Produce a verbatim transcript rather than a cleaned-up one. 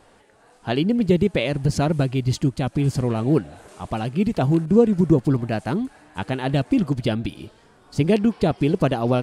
Hal ini menjadi P R besar bagi Disduk Capil Serolangun, apalagi di tahun dua ribu dua puluh mendatang akan ada Pilgub Jambi. Sehingga Dukcapil pada awal